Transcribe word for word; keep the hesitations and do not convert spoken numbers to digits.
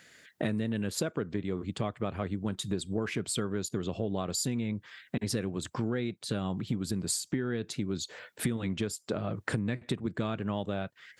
And then in a separate video, he talked about how he went to this worship service. There was a whole lot of singing, and he said it was great. Um, he was in the spirit. He was feeling just uh, connected with God and all that.